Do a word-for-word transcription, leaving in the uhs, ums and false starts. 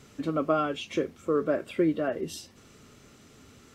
went on a barge trip for about three days.